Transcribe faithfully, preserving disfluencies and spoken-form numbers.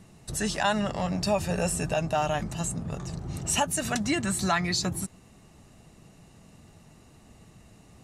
sich an und hoffe, dass sie dann da reinpassen wird. Was hat sie von dir, das lange, Schatz?